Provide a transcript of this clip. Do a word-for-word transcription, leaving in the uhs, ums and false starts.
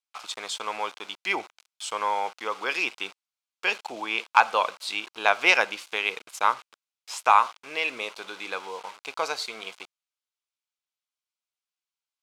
ce ne sono molto di più, sono più agguerriti, per cui ad oggi la vera differenza sta nel metodo di lavoro. Che cosa significa?